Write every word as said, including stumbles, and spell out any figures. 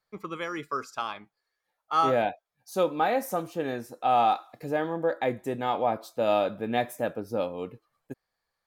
for the very first time. Um, yeah. So my assumption is, uh, because I remember I did not watch the the next episode.